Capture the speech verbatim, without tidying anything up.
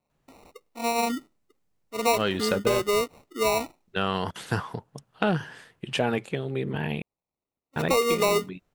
Um, what about oh, you said that? Yeah. No, no. You're trying to kill me, man. Trying to kill me.